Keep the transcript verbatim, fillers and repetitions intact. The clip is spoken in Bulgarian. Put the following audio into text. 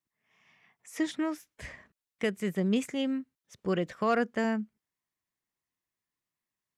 Всъщност, като се замислим, според хората,